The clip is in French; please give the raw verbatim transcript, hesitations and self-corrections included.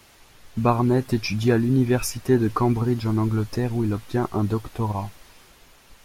Barnett étudie à l'université de Cambridge en Angleterre où il obtient un doctorat.